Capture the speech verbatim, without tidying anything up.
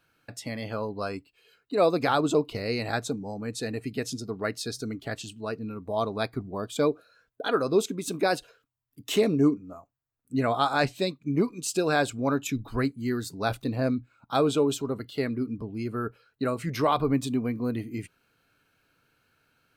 Tannehill, like, you know, the guy was okay and had some moments. And if he gets into the right system and catches lightning in a bottle, that could work. So I don't know. Those could be some guys. Cam Newton, though, you know, I, I think Newton still has one or two great years left in him. I was always sort of a Cam Newton believer. You know, if you drop him into New England, if, if